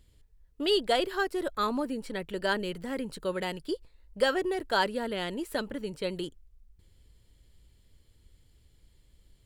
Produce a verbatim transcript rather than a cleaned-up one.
మీ గైర్హాజరు ఆమోదించినట్లుగా నిర్ధారించుకోవడానికి గవర్నర్ కార్యాలయాన్ని సంప్రదించండి.